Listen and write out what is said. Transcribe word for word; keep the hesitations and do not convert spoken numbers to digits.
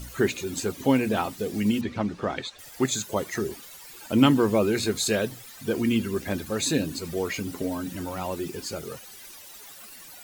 Christians have pointed out that we need to come to Christ, which is quite true. A number of others have said that we need to repent of our sins, abortion, porn, immorality, et cetera.